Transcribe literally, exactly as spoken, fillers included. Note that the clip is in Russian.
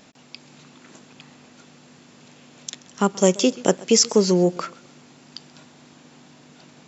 оплатить подписку звук